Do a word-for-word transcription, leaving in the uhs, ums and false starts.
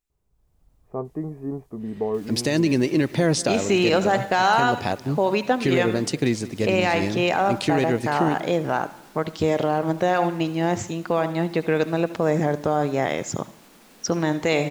I'm standing in the inner peristyle of the Kendall Patton, curator of antiquities at the Getty Museum and curator of the current. Porque realmente a un niño de cinco años yo creo que no le puedes dar todavía eso. Su mente